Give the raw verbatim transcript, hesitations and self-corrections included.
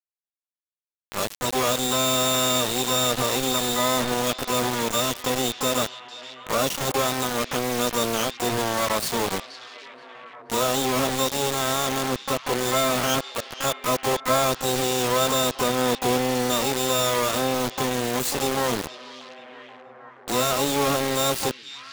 وأشهد أن لا إله إلا الله وحده لا شريك له وأشهد أن محمدا عبده ورسوله يا أيها الذين آمنوا اتقوا الله حق تقاته ولا تموتن إلا وأنتم مسلمون يا أيها الناس